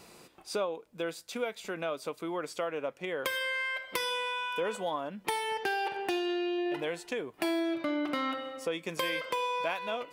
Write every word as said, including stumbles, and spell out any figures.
So there's two extra notes. So if we were to start it up here, there's one, and there's two. So you can see that note,